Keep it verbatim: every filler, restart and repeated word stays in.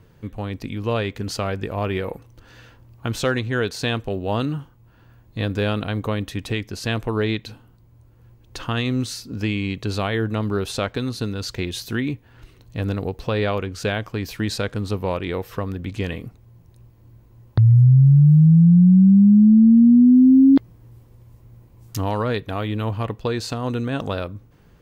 point that you like inside the audio. I'm starting here at sample one, and then I'm going to take the sample rate times the desired number of seconds, in this case three, and then it will play out exactly three seconds of audio from the beginning. Alright, now you know how to play sound in MATLAB.